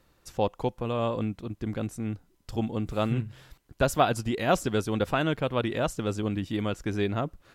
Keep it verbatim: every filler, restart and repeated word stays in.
Ford Coppola und, und dem ganzen Drum und Dran. Hm. Das war also die erste Version. Der Final Cut war die erste Version, die ich jemals gesehen habe.